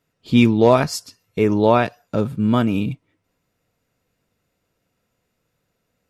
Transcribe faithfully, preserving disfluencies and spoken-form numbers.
He lost a lot of money